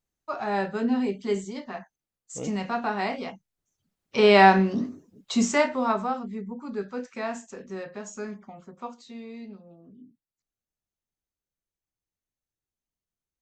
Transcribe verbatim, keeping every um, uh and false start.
euh, bonheur et plaisir, ce qui Oui. n'est pas pareil. Et euh, tu sais, pour avoir vu beaucoup de podcasts de personnes qui ont fait fortune ou